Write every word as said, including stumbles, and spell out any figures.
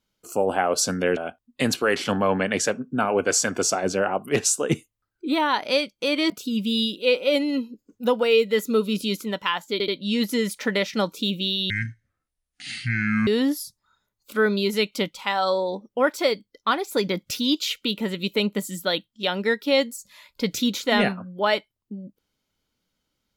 Full House, and there's an inspirational moment, except not with a synthesizer, obviously. Yeah, it it is T V. It, in the way this movie's used in the past, it, it uses traditional T V cues through music to tell, or to, honestly, to teach, because if you think this is like younger kids, to teach them yeah. what